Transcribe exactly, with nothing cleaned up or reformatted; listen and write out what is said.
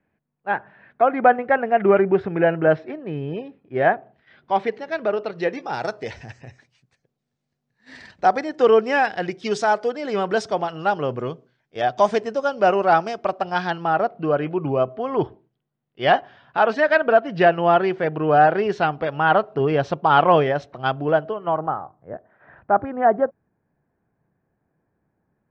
Nah, kalau dibandingkan dengan dua ribu sembilan belas ini, ya, COVID-nya kan baru terjadi Maret ya. Tapi ini turunnya di Q satu ini lima belas koma enam loh bro. Ya, COVID itu kan baru rame pertengahan Maret dua ribu dua puluh. Ya, harusnya kan berarti Januari, Februari sampai Maret tuh ya separuh ya, setengah bulan tuh normal ya. Tapi ini aja